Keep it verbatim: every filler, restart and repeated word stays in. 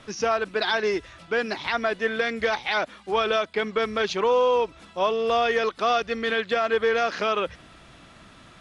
سالم بن علي بن حمد اللنقح، ولكن بن مشروم الله يا القادم من الجانب الآخر.